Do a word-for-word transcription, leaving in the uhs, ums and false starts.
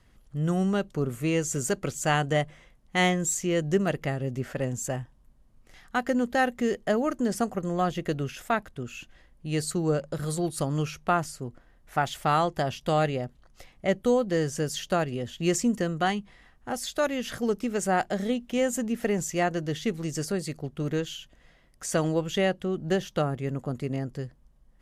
numa, por vezes apressada, ânsia de marcar a diferença. Há que notar que a ordenação cronológica dos factos e a sua resolução no espaço faz falta à história, a todas as histórias e assim também às histórias relativas à riqueza diferenciada das civilizações e culturas que são o objeto da história no continente.